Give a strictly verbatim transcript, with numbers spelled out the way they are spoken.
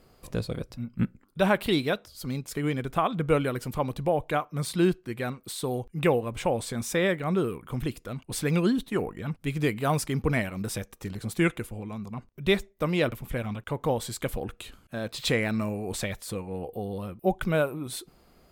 efter Sovjet. Mm. Det här kriget, som inte ska gå in i detalj, det böljar liksom fram och tillbaka, men slutligen så går Abchazien segrande ur konflikten och slänger ut Georgien, vilket är ganska imponerande sett till liksom styrkeförhållandena. Detta med hjälp från flera andra kaukasiska folk, eh, tjetjener och setser och, och, och med